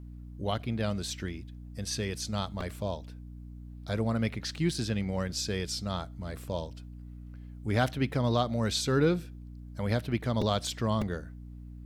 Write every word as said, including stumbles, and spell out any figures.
walking down the street and say it's not my fault. I don't want to make excuses anymore and say it's not my fault. We have to become a lot more assertive, and we have to become a lot stronger.